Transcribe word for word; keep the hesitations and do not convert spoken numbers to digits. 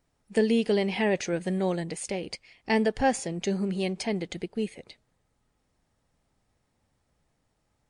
the legal inheritor of the Norland estate, and the person to whom he intended to bequeath it.